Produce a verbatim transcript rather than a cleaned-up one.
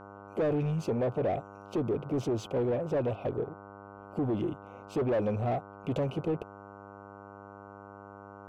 गारिनि जेंनाफोरा जोबोद गोसो सिफायग्रा जानो हागौ, गुबैयै जेब्ला नोंहा बिथांखिफोर